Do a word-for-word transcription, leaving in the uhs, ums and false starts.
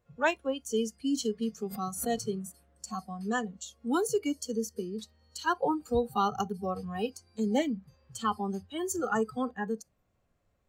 Right where it says P two P Profile Settings, tap on Manage. Once you get to this page, tap on Profile at the bottom right and then tap on the pencil icon at the top.